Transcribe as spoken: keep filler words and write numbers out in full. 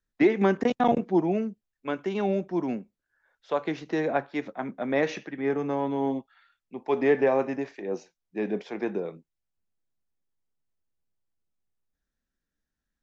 De, mantenha um por um, mantenha um por um. Só que a gente aqui a, a mexe primeiro no, no, no poder dela de defesa, de, de absorver dano.